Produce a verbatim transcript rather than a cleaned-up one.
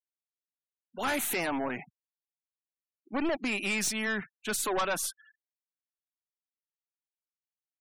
Why family? Wouldn't it be easier just to let us